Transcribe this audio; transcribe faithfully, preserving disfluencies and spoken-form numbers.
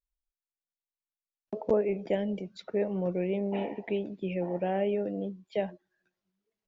ko iryanditswe mu rurimi rw'igiheburayo n'ijya